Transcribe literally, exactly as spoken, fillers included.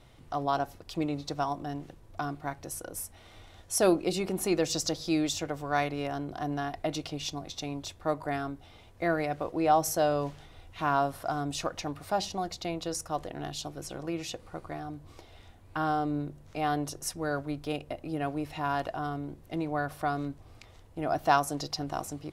a lot of community development um, practices. So as you can see, there's just a huge sort of variety on, on that educational exchange program area, but we also have um, short-term professional exchanges called the International Visitor Leadership Program, um, and it's where we, you know, we've had um, anywhere from, you know, a thousand to ten thousand people